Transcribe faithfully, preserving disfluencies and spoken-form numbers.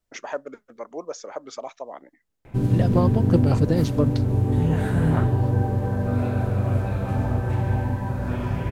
مش بحب ليفربول بس بحب صلاح طبعا يعني. لا ما ممكن ما اخدهاش برضه.